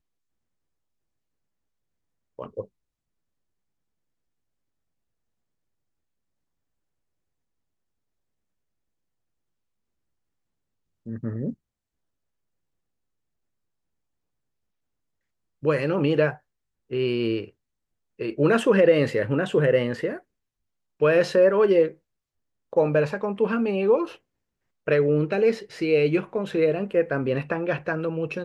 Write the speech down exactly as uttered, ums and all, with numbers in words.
¿Cuánto? Ujú. Bueno, mira, eh, eh, una sugerencia, es una sugerencia, puede ser, oye, conversa con tus amigos, pregúntales si ellos consideran que también están gastando mucho